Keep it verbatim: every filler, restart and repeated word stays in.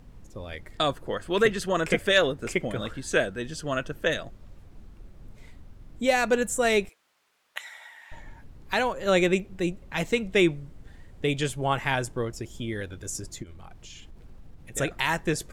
to like. Of course. Well, kick, they just want it kick, to fail at this point, like you said. They just want it to fail. Yeah, but it's like, I don't like. They, they I think they, they just want Hasbro to hear that this is too much. It's yeah. like at this